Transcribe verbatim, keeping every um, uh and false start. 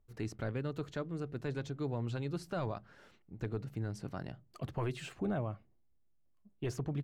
w tej sprawie, no to chciałbym zapytać, dlaczego Łomża nie dostała tego dofinansowania? Odpowiedź już wpłynęła. Jest opublikowana.